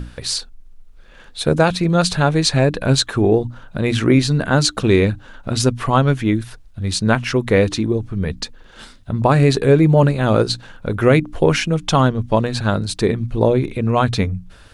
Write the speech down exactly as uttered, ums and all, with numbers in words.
so that he must have his head as cool and his reason as clear as the prime of youth and his natural gaiety will permit, and by his early morning hours a great portion of time upon his hands to employ in writing.